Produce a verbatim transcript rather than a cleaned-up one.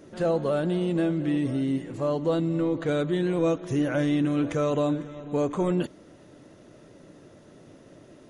ضنينا به فظنك بالوقت عين الكرم وكن